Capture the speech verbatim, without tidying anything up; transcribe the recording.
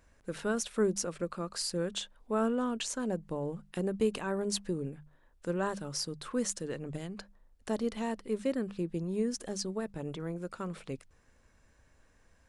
The first fruits of Lecoq's search were a large salad bowl and a big iron spoon, the latter so twisted and bent that it had evidently been used as a weapon during the conflict.